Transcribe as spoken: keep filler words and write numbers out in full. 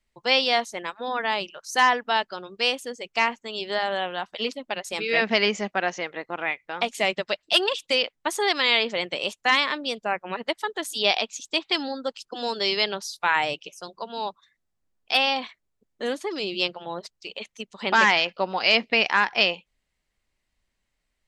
Bella se enamora y lo salva con un beso, se casan y bla, bla, bla, felices para siempre. Viven felices para siempre, correcto. Exacto, pues en este pasa de manera diferente. Está ambientada como es de fantasía. Existe este mundo que es como donde viven los Fae, que son como, eh, no sé muy bien, como es, es tipo gente. Fae, como F A E.